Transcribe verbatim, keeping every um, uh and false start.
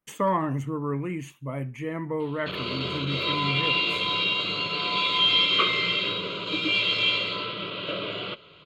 The songs were released by Jambo Records and became hits.